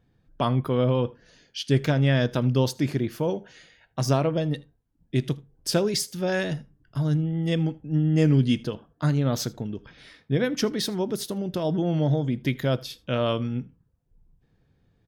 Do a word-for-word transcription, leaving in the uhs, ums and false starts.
punkového štekania, je tam dosť tých riffov a zároveň je to celistvé, ale ne, nenudí to ani na sekundu. Neviem, čo by som vôbec tomuto albumu mohol vytýkať. Um,